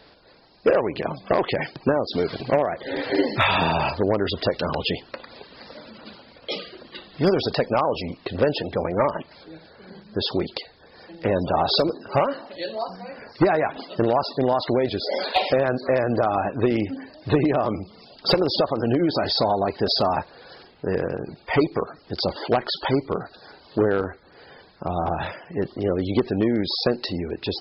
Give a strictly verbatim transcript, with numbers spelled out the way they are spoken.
There we go. Okay, now it's moving. All right. Ah, the wonders of technology. You know, there's a technology convention going on this week. And uh, some, huh? In Lost Wages. Yeah, yeah, in Lost in Lost Wages, and and uh, the the um, some of the stuff on the news I saw, like this uh, the paper. It's a flex paper where uh, it you know you get the news sent to you. It just